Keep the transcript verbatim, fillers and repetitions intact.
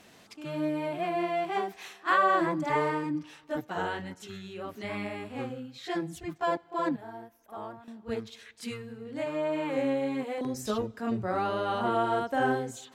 give, and end the vanity of nations. We've but one earth on which to live. So come, brothers,